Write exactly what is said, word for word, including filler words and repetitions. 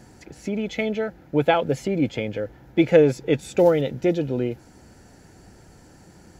C D changer without the C D changer because it's storing it digitally